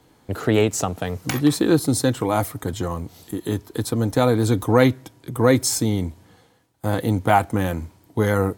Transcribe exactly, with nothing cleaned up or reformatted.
and create something. But you see this in Central Africa, John. It, it, it's a mentality. There's a great, great scene uh, in Batman where